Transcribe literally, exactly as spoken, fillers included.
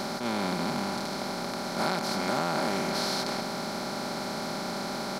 That's nice.